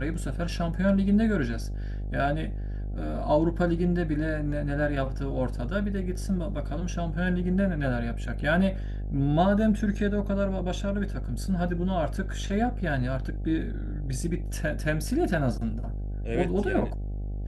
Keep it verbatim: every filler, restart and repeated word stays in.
bu sefer Şampiyon Ligi'nde göreceğiz. Yani Avrupa Ligi'nde bile neler yaptığı ortada. Bir de gitsin bakalım Şampiyon Ligi'nde neler yapacak. Yani madem Türkiye'de o kadar başarılı bir takımsın, hadi bunu artık şey yap yani, artık bir bizi bir te- temsil et en azından. Evet, o, o da yani yok.